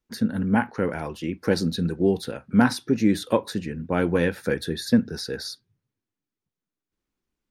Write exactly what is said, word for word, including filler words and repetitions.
and macroalgae present in the water mass produce oxygen by way of photosynthesis.